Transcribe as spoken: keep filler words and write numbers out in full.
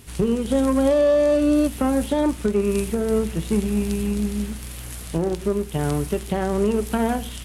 Who's away for some pretty girl to see? Oh, from town to town he'll pass,